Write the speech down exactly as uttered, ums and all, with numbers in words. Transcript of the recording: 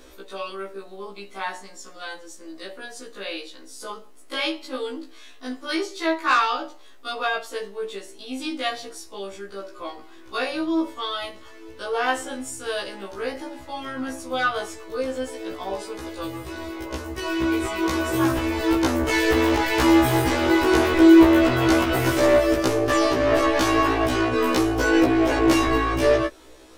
photography, we will be testing some lenses in different situations. So stay tuned and please check out my website, which is easy dash exposure dot com, where you will find the lessons uh, in a written form as well as quizzes and also photography form. See you next time.